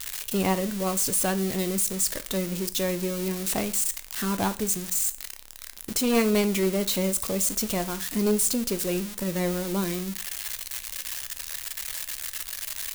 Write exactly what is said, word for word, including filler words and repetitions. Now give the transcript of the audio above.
he added, whilst a sudden earnestness crept over his jovial young face. "How about business?" The two young men drew their chairs closer together, and instinctively, though they were alone,